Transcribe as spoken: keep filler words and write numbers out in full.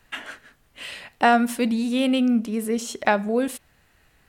ähm, für diejenigen, die sich äh, wohlfühlen